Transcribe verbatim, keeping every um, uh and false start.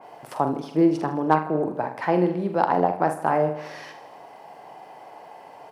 von Ich will nicht nach Monaco über Keine Liebe, I like my style.